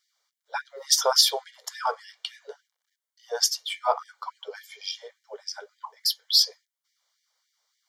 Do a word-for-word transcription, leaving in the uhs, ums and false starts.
L'administration militaire américaine y institua un camp de réfugiés pour les Allemands expulsés.